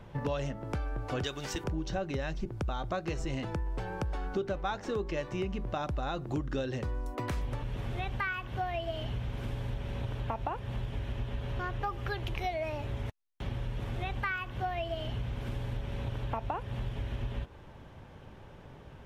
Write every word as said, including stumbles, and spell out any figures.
बॉयम। और जब उनसे पूछा गया कि पापा कैसे हैं, तो तपाक से वो कहती है कि पापा गुड गर्ल है। मैं बात बोले पापा पापा गुड गर्ल है। मैं बात बोले पापा